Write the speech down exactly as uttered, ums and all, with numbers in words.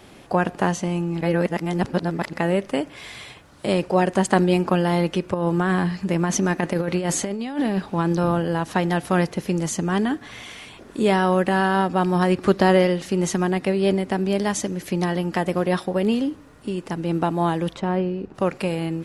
cuartas en Gairoa y cadete, eh, cuartas también con la, el equipo más de máxima categoría senior, eh, jugando la Final Four este fin de semana. Y ahora vamos a disputar el fin de semana que viene también la semifinal en categoría juvenil, y también vamos a luchar porque